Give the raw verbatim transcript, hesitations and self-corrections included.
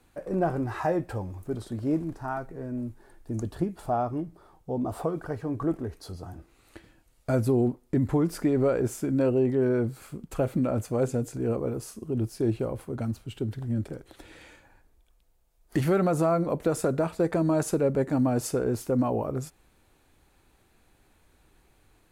inneren Haltung würdest du jeden Tag in den Betrieb fahren, um erfolgreich und glücklich zu sein? Also Impulsgeber ist in der Regel treffender als Weisheitslehrer, aber das reduziere ich ja auf ganz bestimmte Klientel. Ich würde mal sagen, ob das der Dachdeckermeister, der Bäckermeister ist, der Maurer. Das